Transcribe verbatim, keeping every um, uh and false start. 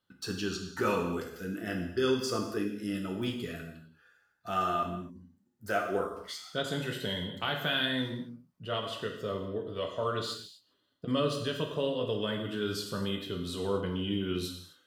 to just go with and, and build something in a weekend um, that works. That's interesting. I find JavaScript the the hardest, the most difficult of the languages for me to absorb and use